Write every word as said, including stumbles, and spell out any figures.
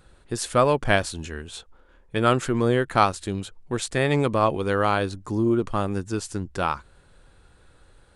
His fellow passengers, in unfamiliar costumes, were standing about with their eyes glued upon the distant dock.